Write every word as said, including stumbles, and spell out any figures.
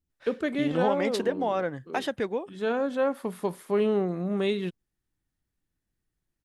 Eu peguei e já. Normalmente demora, né? Ah, já pegou? Já, já. Foi, foi um, um mês.